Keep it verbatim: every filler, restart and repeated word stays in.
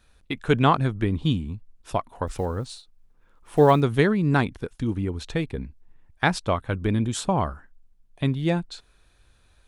It could not have been he, thought Carthoris, for on the very night that Thuvia was taken, Astok had been in Dusar, and yet...